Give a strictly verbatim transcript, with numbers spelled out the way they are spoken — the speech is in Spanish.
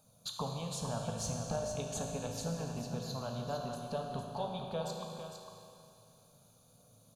comienzan a presentarse exageraciones de personalidades tanto cómicas